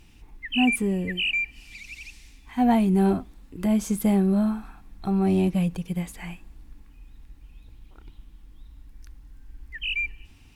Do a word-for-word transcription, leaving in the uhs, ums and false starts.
まずハワイの大自然を思い描いてください。